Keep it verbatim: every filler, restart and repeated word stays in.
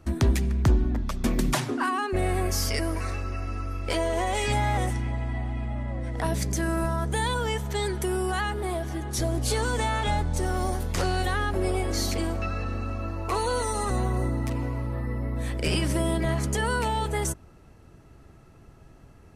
I miss you, yeah, yeah. After all that we've been through, I never told you that I do, but I miss you. Ooh, even after all this.